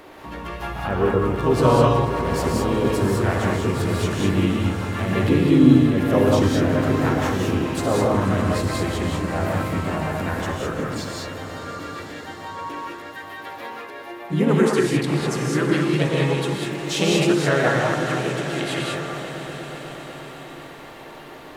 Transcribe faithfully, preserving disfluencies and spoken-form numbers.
I wrote a proposal, I submitted to the National Committee, and they gave you a fellowship that could actually start on my organization and financial services. The University of Utah has really been able to change the paradigm of education.